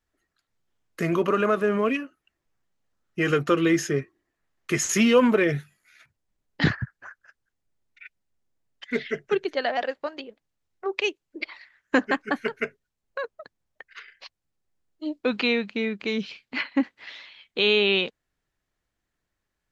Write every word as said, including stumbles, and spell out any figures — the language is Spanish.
¿tengo problemas de memoria? Y el doctor le dice, que sí, hombre. Porque ya le había respondido. Ok. Ok, ok, ok. Eh,